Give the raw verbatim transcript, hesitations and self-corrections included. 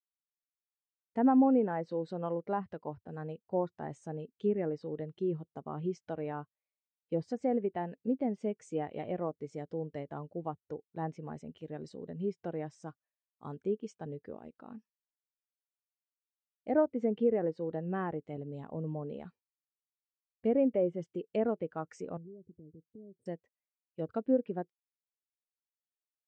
Tämä moninaisuus on ollut lähtökohtanani koostaessani kirjallisuuden kiihottavaa historiaa, jossa selvitän, miten seksiä ja eroottisia tunteita on kuvattu länsimaisen kirjallisuuden historiassa antiikista nykyaikaan. Eroottisen kirjallisuuden määritelmiä on monia. Perinteisesti erotikaksi on luokiteltu teokset, jotka pyrkivät